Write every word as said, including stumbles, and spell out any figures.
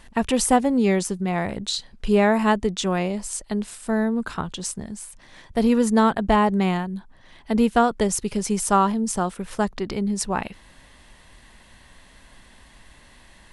After seven years of marriage, Pierre had the joyous and firm consciousness that he was not a bad man, and he felt this because he saw himself reflected in his wife.